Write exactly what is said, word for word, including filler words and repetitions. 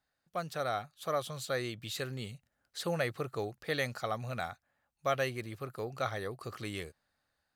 पान्चारा सरासनस्रायै बिसोरनि सौनायफोरखौ फेलें खालामहोना बादायगिरिफोरखौ गाहायाव खोख्लैयो।